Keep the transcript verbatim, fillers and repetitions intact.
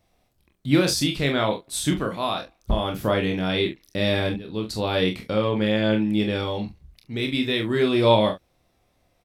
U S C came out super hot on Friday night, and it looked like, oh man, you know, maybe they really are